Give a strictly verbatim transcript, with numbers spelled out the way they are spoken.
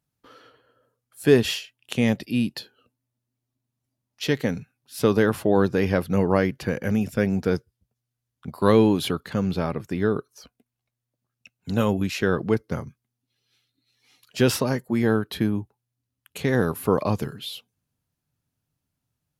Fish can't eat chicken, so therefore they have no right to anything that grows or comes out of the earth. No, we share it with them. Just like we are to care for others.